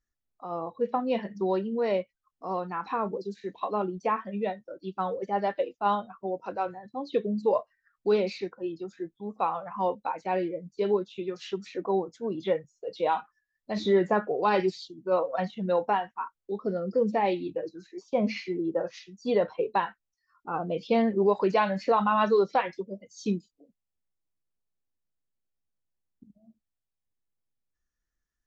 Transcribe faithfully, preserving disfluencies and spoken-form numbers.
呃会方便很多，因为呃哪怕我就是跑到离家很远的地方，我家在北方，然后我跑到南方去工作，我也是可以就是租房，然后把家里人接过去，就时不时跟我住一阵子的这样。但是在国外就是一个完全没有办法，我可能更在意的就是现实里的实际的陪伴啊、每天如果回家能吃到妈妈做的饭，就会很幸福。